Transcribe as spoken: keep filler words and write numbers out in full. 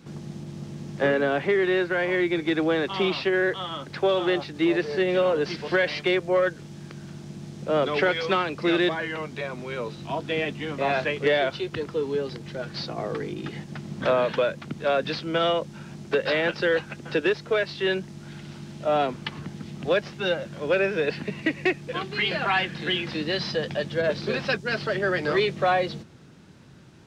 And uh, here it is right here. You're going to get to win a t-shirt, a twelve inch Adidas single, this fresh skateboard. Uh, no trucks wheels. Not included. You gotta buy your own damn wheels. All day at June. Yeah, it's yeah. too cheap to include wheels and trucks. Sorry. Uh, but uh, just mail the answer to this question. Um, what's the, what is it? The free prize to, to this uh, address. To this address right here, right now. Free prize.